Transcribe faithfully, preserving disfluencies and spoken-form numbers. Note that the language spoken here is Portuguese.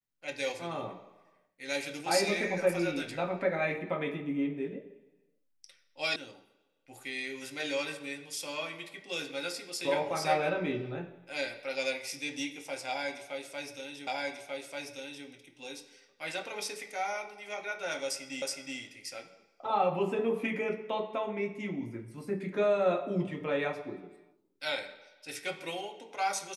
É Delphi o nome. Ah, Ele ajuda aí você você a fazer a consegue. dungeon. Dá pra pegar equipamento de game dele? Olha, não. Porque os melhores mesmo só em Mythic Plus. Mas assim, você já Só com a consegue. galera mesmo, né? É, pra galera que se dedica, faz raid, faz, faz dungeon, raid, faz, faz dungeon, Mythic Plus. Mas dá pra você ficar no nível agradável, assim, de, assim, de itens, sabe? Ah, você não fica totalmente useless. Você fica útil pra ir às coisas. É, você fica pronto pra, se